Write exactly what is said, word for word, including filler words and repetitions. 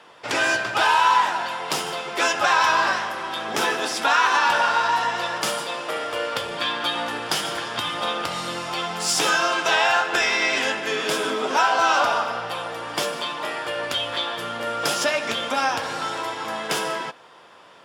Say goodbye.